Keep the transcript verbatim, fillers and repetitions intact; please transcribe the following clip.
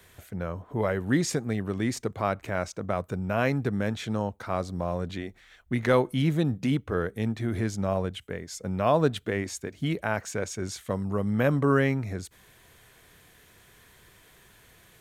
Fano, who I recently released a podcast about the nine-dimensional cosmology. We go even deeper into his knowledge base, a knowledge base that he accesses from remembering his